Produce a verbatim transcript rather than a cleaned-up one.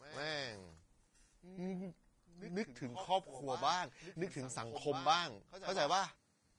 แม่งนึกถึงครอบครัวบ้างนึกถึงสังคมบ้างเข้าใจป่ะ